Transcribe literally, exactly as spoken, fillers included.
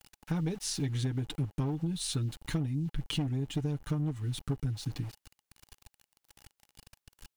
Habits exhibit a boldness and cunning peculiar to their carnivorous propensities.